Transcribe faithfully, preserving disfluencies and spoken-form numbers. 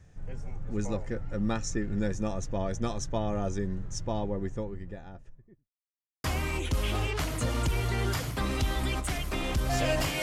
was like a, a massive. No, it's not a spa. It's not a spa as in spa where we thought we could get our food.